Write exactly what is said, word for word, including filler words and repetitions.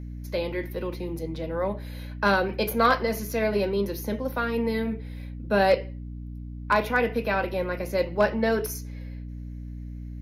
standard fiddle tunes in general. Um, it's not necessarily a means of simplifying them, but I try to pick out, again, like I said, what notes